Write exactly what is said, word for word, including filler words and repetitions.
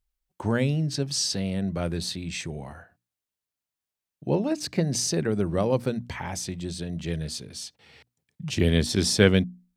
Grains of sand by the seashore. Well, let's consider the relevant passages in Genesis. Genesis seventeen,